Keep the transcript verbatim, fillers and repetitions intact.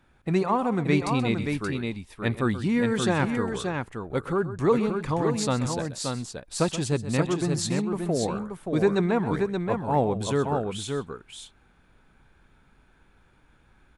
In the autumn of eighteen eighty-three, and for years afterward, occurred brilliant colored sunsets, such as had never been seen before within the memory of all observers.